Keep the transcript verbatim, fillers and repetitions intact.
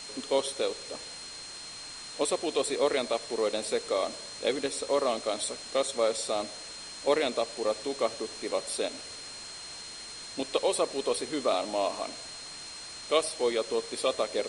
kosteutta. Osa putosi orjantappuroiden sekaan, ja yhdessä oran kanssa kasvaessaan orjantappurat tukahduttivat sen. Mutta osa putosi hyvään maahan, kasvoi ja tuotti satakertaisesti.